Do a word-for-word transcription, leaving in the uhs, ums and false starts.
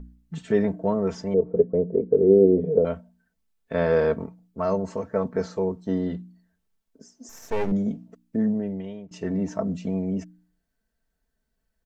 De vez em quando, assim, eu frequento a igreja, é, mas eu não sou aquela pessoa que segue firmemente ali, sabe, de ir em missa